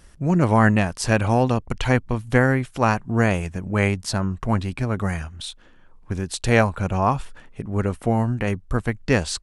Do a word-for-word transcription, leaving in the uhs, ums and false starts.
One of our nets had hauled up a type of very flat ray that weighed some twenty kilograms. With its tail cut off, it would have formed a perfect disc,